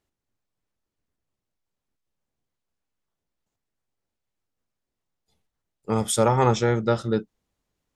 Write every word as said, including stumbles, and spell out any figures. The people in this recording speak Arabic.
أنا بصراحة أنا شايف دخلة